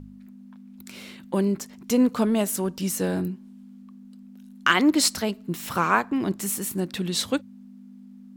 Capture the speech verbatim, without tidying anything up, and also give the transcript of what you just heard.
Und dann kommen ja so diese angestrengten Fragen und das ist natürlich rück